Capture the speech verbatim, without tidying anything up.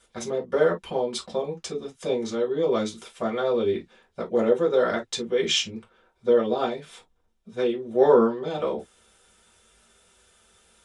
As my bare palms clung to the things, I realized with finality that whatever their activation, their life, they were metal.